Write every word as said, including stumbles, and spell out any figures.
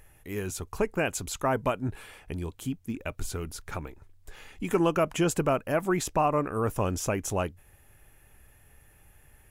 is. So click that subscribe button and you'll keep the episodes coming. You can look up just about every spot on Earth on sites like